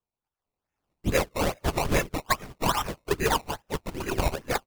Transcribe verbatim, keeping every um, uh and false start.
Desde ese momento, Aventura estudió más de posibilidades de